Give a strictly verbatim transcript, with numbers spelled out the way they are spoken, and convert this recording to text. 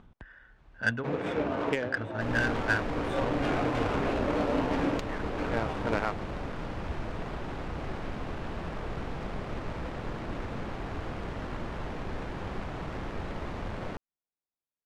And also, yeah. because I know that was on yeah, it's going to happen.